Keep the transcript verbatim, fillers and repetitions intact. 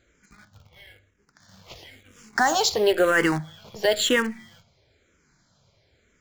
Конечно, не говорю. Зачем?